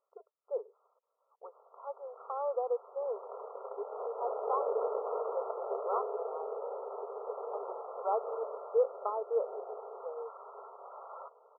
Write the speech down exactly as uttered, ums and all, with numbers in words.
stick face was tugging hard at a chain, which she had fastened as she was rocking on it, and was dragging it bit by bit with its chain.